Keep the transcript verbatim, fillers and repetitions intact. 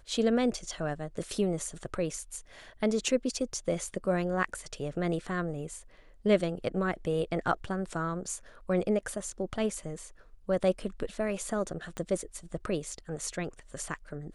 She lamented, however, the fewness of the priests, and attributed to this the growing laxity of many families, living, it might be, in upland farms or in inaccessible places, where they could but very seldom have the visits of the priest and the strength of the sacrament.